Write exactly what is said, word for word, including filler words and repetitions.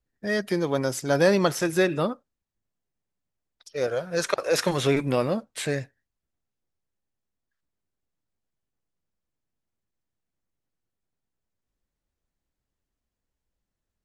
Eh, tiene buenas. La de Animal Cells de él, ¿no? Sí, ¿verdad? Es, co- es como su himno, ¿no? Sí.